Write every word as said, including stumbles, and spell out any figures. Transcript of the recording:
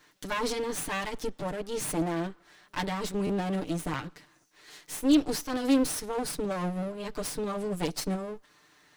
tvá žena Sára ti porodí syna a dáš mu jméno Izák. S ním ustanovím svou smlouvu jako smlouvu věčnou